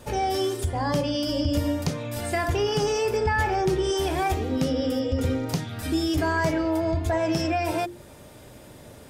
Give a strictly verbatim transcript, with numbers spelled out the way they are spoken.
कई सारे सफेद नारंगी हरे दीवारों पर रह